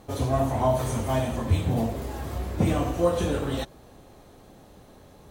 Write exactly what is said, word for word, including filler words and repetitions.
to run for office and fighting for people, the unfortunate reality